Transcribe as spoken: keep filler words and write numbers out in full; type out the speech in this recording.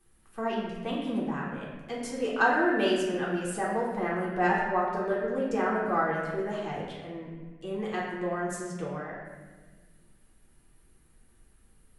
frightened thinking about it. And to the utter amazement of the assembled family, Beth walked deliberately down the garden through the hedge and in at Lawrence's door.